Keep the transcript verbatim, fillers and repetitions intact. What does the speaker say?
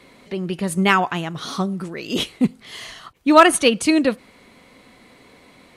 because now I am hungry. You want to stay tuned to